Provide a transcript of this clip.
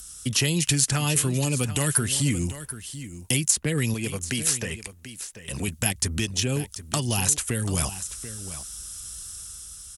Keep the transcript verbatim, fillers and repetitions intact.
He changed his tie for one of a darker hue, ate sparingly of a beefsteak, and went back to bid Joe a last farewell.